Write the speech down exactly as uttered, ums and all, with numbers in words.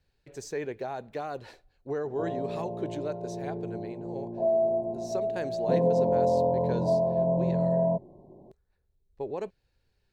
To say to God, God, where were you? How could you let this happen to me? No, sometimes life is a mess because we are. But what about